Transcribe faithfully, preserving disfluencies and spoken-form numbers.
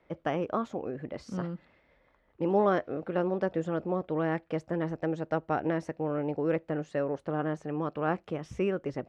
että ei asu yhdessä. Mm. Niin mulla, kyllä mun täytyy sanoa, että mua tulee äkkiä näissä tämmöisissä tapa, näissä kun olen niin kuin yrittänyt seurustella näissä, niin mua tulee äkkiä silti se